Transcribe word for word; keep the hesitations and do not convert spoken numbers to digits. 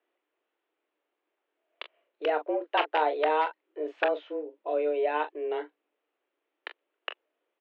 Yakung tata ya, nsasu oyo ya na.